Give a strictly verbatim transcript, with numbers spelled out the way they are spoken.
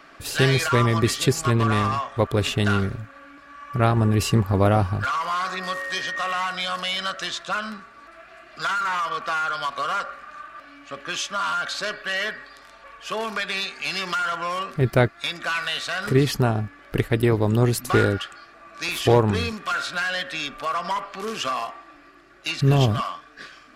всеми своими бесчисленными воплощениями. Рама, Нрисимха, Вараха. Итак, Кришна приходил во множестве форм, но